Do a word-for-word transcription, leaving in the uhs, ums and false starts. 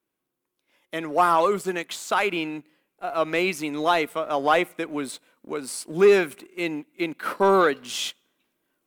And wow, it was an exciting, uh, amazing life, a, a life that was, was lived in, in courage,